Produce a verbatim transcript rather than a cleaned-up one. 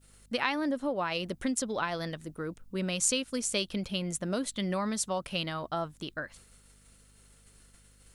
The island of Hawaii, the principal island of the group, we may safely say contains the most enormous volcano of the Earth.